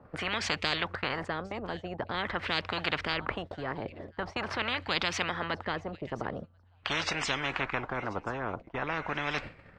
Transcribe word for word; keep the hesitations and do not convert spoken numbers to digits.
तंजीमों से ताल्लुक़ के इल्ज़ाम में मज़ीद आठ अफराद को गिरफ्तार भी किया है। तफसील सुनिए क्वेटा से मोहम्मद कासिम की ज़बानी। के एजेंसी में एक एहलकार ने बताया कि अलाक होने वाले